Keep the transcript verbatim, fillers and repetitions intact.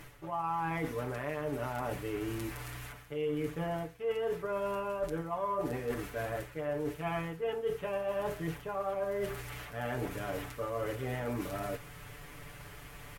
Wide Wenanna-Thee. He took his brother on his back and carried him to Chester's charge and dug for him a